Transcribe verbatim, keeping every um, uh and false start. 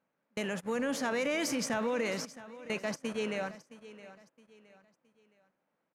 de los buenos saberes y sabores de Castilla y León.